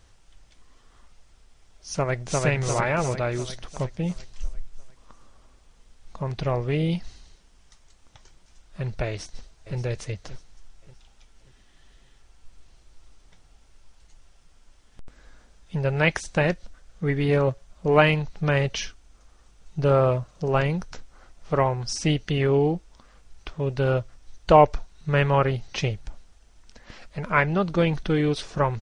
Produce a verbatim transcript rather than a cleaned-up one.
Select the same layer what I used to copy. Control V and paste, and that's it. In the next step we will length match the length from C P U to the top memory chip. And I'm not going to use from